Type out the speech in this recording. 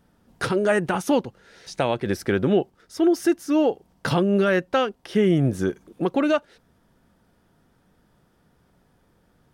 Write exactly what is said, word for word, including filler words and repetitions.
考え出そうとしたわけですけれども、その説を考えたケインズ、まあ、これが